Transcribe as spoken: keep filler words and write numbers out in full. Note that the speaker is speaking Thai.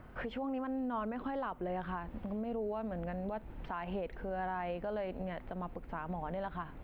คือช่วงนี้มันนอนไม่ค่อยหลับเลยอะค่ะก็ไม่รู้ว่าเหมือนกันว่าสาเหตุคืออะไรก็เลยเนี่ยจะมาปรึกษาหมอนี่แหละค่ะ